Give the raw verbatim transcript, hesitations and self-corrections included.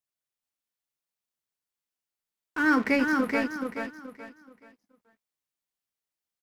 Ah, okey, súper, súper.